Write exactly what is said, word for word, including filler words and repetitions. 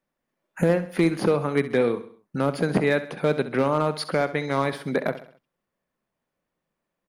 I didn't feel so hungry though, not since he had heard the drawn-out scraping noise from the aft.